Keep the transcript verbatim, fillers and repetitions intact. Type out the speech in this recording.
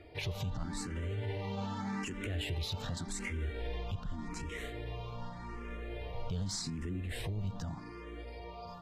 Chauffé par le soleil, je cache les secrets obscurs et primitifs. Des récits venus du fond des temps,